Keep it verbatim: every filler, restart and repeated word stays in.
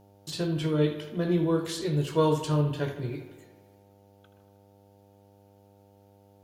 him to write many works in the twelve-tone technique.